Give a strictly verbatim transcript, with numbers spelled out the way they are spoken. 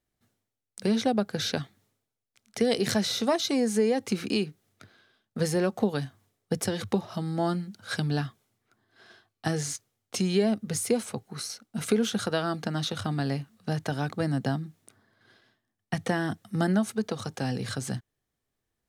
ויש לה בקשה. תראה, היא חשבה שזה יהיה טבעי, וזה לא קורה, וצריך פה המון חמלה. אז תהיה בשיא הפוקוס, אפילו שחדר ההמתנה שלך מלא, ואתה רק בן אדם, אתה מנוף בתוך התהליך הזה.